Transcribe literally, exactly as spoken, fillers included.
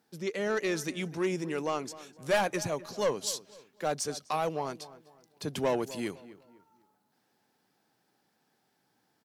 The air is that you breathe in your lungs. That is how close God says, I want to dwell with you.